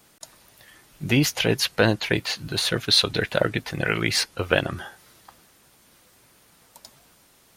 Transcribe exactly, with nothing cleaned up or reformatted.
These threads penetrate the surface of their target and release a venom.